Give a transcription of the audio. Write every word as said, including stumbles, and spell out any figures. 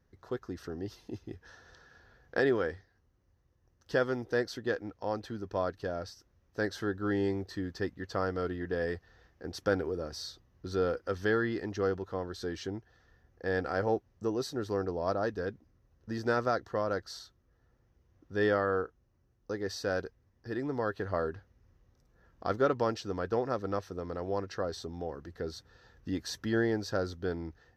quickly for me. Anyway, Kevin, thanks for getting onto the podcast. Thanks for agreeing to take your time out of your day and spend it with us. It was a, a very enjoyable conversation, and I hope the listeners learned a lot. I did. These Navac products, they are, like I said, hitting the market hard. I've got a bunch of them. I don't have enough of them, and I want to try some more because the experience has been